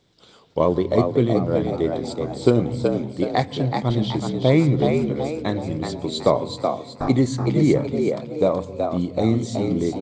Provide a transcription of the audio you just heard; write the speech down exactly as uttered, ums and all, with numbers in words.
While the eight billion rand debt is concerning, the action punishes paying regulars and municipal staff. It is clear that the A N C-led